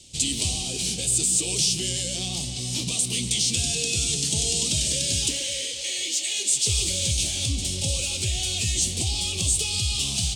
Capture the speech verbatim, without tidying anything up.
Die Wahl, es ist so schwer. Was bringt die schnelle Kohle her? Geh ich ins Dschungelcamp oder werde ich Pornostar?